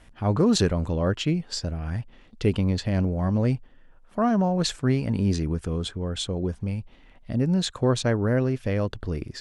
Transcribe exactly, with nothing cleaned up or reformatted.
"How goes it, Uncle Archie?" said I, taking his hand warmly, for I am always free and easy with those who are so with me, and in this course I rarely fail to please.